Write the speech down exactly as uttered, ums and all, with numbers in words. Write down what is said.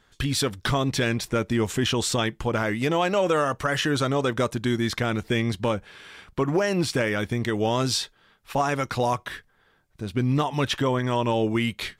piece of content that the official site put out. You know, I know there are pressures. I know they've got to do these kind of things, but but Wednesday, I think it was, five o'clock. There's been not much going on all week.